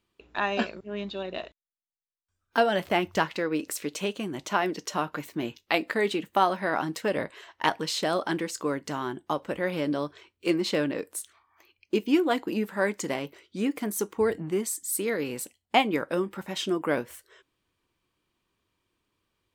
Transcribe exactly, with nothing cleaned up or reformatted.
I really enjoyed it. I want to thank Doctor Weeks for taking the time to talk with me. I encourage you to follow her on Twitter at Lachelle underscore Dawn. I'll put her handle in the show notes. If you like what you've heard today, you can support this series and your own professional growth.